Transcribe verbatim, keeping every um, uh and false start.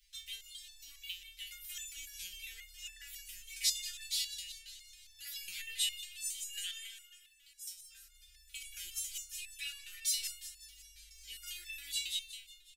Nuclear energy.